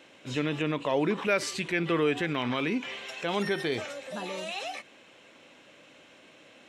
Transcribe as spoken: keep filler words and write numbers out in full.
জনের জন্য কাউরি প্লাস চিকেন তো রয়েছে নর্মালি। কেমন খেতে? ভালো।